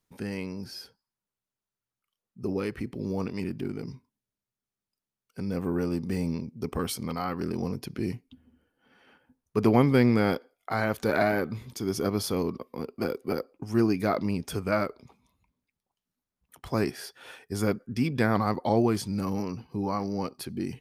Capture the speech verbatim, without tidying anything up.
things the way people wanted me to do them and never really being the person that I really wanted to be. But the one thing that I have to add to this episode that, that really got me to that place is that deep down, I've always known who I want to be.